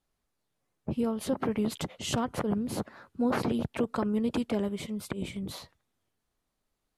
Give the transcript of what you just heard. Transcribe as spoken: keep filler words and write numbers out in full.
He also produced short films, mostly through community television stations.